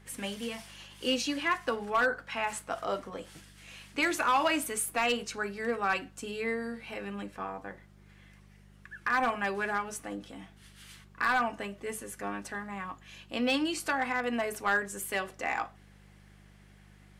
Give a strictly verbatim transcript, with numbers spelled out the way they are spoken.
media is you have to work past the ugly. There's always a stage where you're like, dear Heavenly Father, I don't know what I was thinking. I don't think this is going to turn out. And then you start having those words of self-doubt.